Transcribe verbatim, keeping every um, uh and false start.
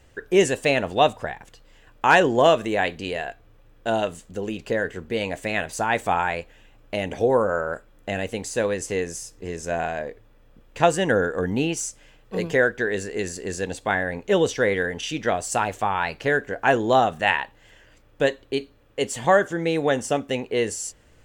is a fan of Lovecraft. I love the idea of the lead character being a fan of sci-fi and horror, and I think so is his his uh, cousin or, or niece. Mm-hmm. The character is, is is an aspiring illustrator, and she draws sci-fi character. I love that, but it it's hard for me when something is